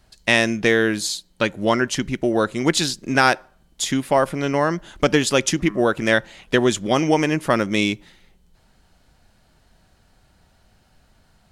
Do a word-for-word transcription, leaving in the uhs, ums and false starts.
and there's like one or two people working, which is not too far from the norm, but there's like two people working there. There was one woman in front of me.